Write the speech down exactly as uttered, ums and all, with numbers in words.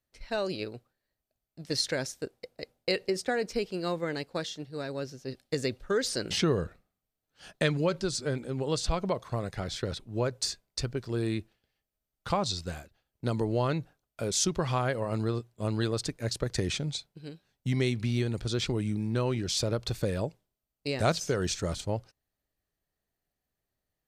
tell you the stress that it, it started taking over, and I questioned who I was as a, as a person. Sure. And what does, and, and well, let's talk about chronic high stress. What typically causes that? Number one, uh, super high or unreal, unrealistic expectations. Mm-hmm. You may be in a position where you know you're set up to fail. Yes. That's very stressful.